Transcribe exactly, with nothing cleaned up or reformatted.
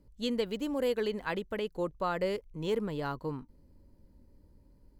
இந்த விதிமுறைகளின் அடிப்படைக் கோட்பாடு நேர்மையாகும்.